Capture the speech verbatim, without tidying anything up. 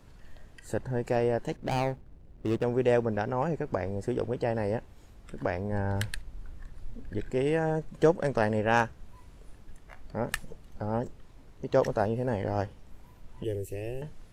xịt hơi cay Takedown. Thì trong video mình đã nói thì các bạn sử dụng cái chai này á, các bạn giật cái chốt an toàn này ra. Đó, đó, cái chốt an toàn như thế này rồi. Giờ mình sẽ